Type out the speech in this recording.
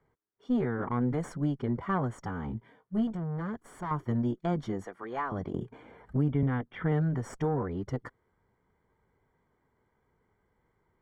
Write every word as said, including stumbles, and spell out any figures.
Here, on This Week in Palestine, we do not soften the edges of reality. We do not trim the story to